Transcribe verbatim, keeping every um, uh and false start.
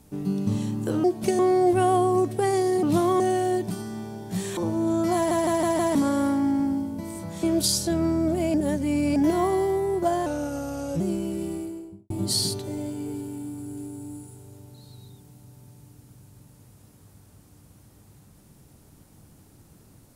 The broken road went onward, all that month seems to me that nobody stays.